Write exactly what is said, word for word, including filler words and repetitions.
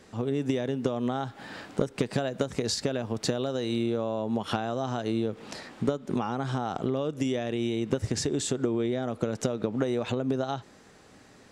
waxaan diyaarin doonaa dadka kale dadka iska leh hoteelada iyo maqaayadaha iyo dad macnaha loo diyaariyay dadka si u soo dhaweeyaan oo kale to gabdho iyo wax la mid ah